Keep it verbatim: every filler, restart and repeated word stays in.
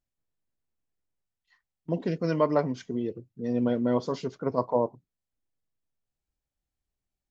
ممكن يكون المبلغ مش كبير، يعني ما ما يوصلش لفكره عقار.